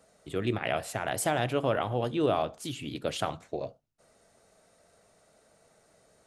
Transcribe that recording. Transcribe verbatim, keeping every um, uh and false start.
你就立马要下来，下来之后，然后又要继续一个上坡。